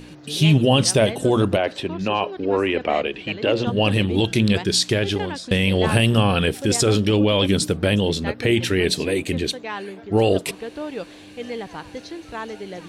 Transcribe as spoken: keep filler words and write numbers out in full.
he wants that quarterback to not worry about it. He doesn't want him looking at the schedule and saying, well, hang on, if this doesn't go well against the Bengals and the Patriots, well, they can just roll.